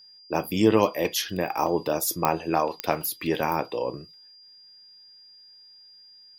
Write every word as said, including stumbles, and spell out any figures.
La viro eĉ ne aŭdas mallaŭtan spiradon.